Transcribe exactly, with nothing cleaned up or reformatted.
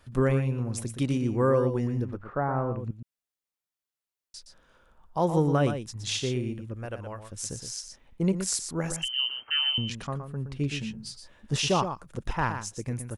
Brain was the giddy whirlwind of a crowd of all the light and shade of a metamorphosis, inexpressible confrontations, the shock of the past against the